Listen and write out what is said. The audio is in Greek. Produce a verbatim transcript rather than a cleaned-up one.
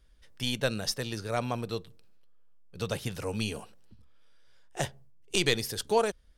τι ήταν να στέλνεις γράμμα με το, με το ταχυδρομείο. Ε, είπεν στις κόρες,